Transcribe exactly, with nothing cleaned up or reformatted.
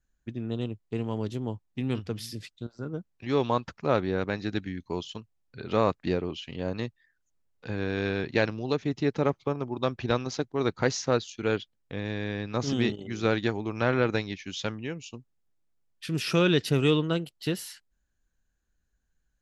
Bir dinlenelim. Benim amacım o. Hı Bilmiyorum hı. tabii sizin fikrinizde de. Yo, mantıklı abi ya. Bence de büyük olsun. E, Rahat bir yer olsun yani. Ee, yani Muğla Fethiye taraflarını buradan planlasak bu arada kaç saat sürer? Ee, nasıl bir Hmm. güzergah olur? Nerelerden geçiyoruz sen biliyor musun? Şimdi şöyle çevre yolundan gideceğiz.